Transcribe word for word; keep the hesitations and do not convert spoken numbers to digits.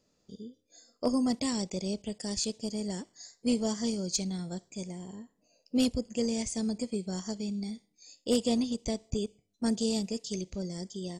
ඔහු මට ආදරය ප්‍රකාශ කරලා විවාහ යෝජනාවක් කළා. මේ පුද්ගලයා සමග විවාහ වෙන්න. ඒ ගැන හිතද්දිත් මගේ ඇඟ කිලිපොලා ගියා.